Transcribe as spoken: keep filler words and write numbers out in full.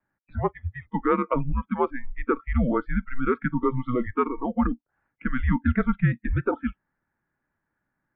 Es más difícil tocar algunos temas en Guitar Hero o así de primeras que tocarlos en la guitarra, ¿no? Bueno, que me lío. El caso es que en Metal Hell